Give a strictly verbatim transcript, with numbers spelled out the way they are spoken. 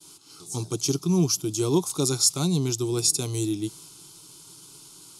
Он подчеркнул, что диалог в Казахстане между властями и религией